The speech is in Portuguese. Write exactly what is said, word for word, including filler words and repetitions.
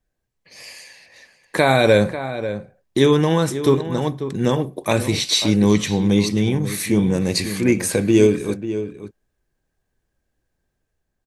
Cara, eu não, as- tô- não, não assisti no último mês nenhum filme na Netflix, sabia? Eu, eu